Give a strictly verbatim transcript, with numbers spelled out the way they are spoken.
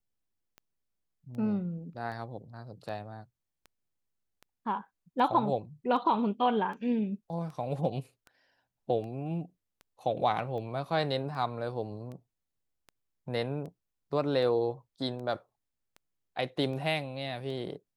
อืมอืมได้ครับผมน่าสนใจมากค่ะแล้วของของผมแล้วของคุณต้นล่ะอืมโอ้ยของผมผมของหวานผมไม่ค่อยเน้นทำเลยผมเน้นรวดเร็วกินแบบไอติมแท่งเนี่ยพี่